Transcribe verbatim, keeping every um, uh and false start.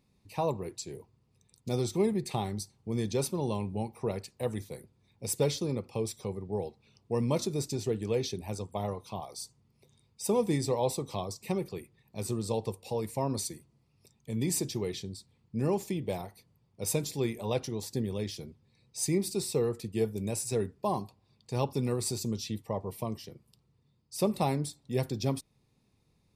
calibrate to. Now, there's going to be times when the adjustment alone won't correct everything, especially in a post-COVID world, where much of this dysregulation has a viral cause. Some of these are also caused chemically as a result of polypharmacy. In these situations, neurofeedback, essentially electrical stimulation, seems to serve to give the necessary bump to help the nervous system achieve proper function. Sometimes you have to jump